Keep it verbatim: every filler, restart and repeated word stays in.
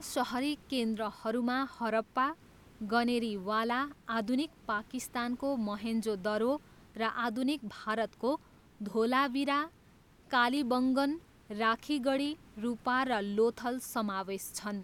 सहरी केन्द्रहरूमा हरप्पा, गनेरीवाला, आधुनिक पाकिस्तानको मोहेन्जोदडो र आधुनिक भारतको धोलावीरा, कालिबङ्गन, राखिगढी, रुपार र लोथल समावेश छन्।